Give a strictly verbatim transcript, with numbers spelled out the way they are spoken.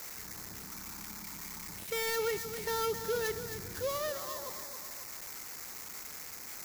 There was no good girl.